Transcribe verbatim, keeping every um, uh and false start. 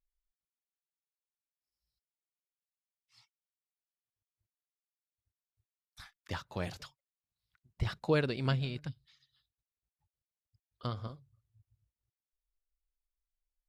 De acuerdo, de acuerdo, imagina. Ajá.